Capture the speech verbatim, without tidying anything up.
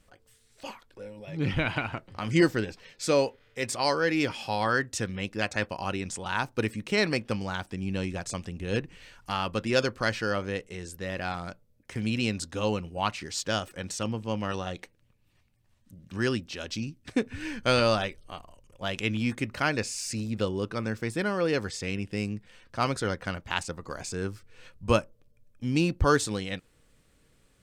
like, fuck. They're like, yeah. I'm here for this. So it's already hard to make that type of audience laugh. But if you can make them laugh, then you know you got something good. Uh, but the other pressure of it is that uh, comedians go and watch your stuff. And some of them are like really judgy. They're like, oh. Like, and you could kind of see the look on their face. They don't really ever say anything. Comics are like kind of passive aggressive. But me personally, and